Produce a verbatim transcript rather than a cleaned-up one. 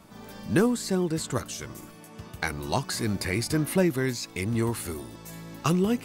No cell destruction, and locks in taste and flavors in your food. Unlike